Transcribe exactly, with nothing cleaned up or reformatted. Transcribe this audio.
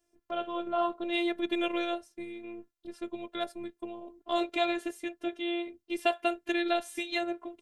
para todos lados con ella, porque tiene ruedas y eso como que la hace muy cómodo. Aunque a veces siento que quizás está entre la silla del computador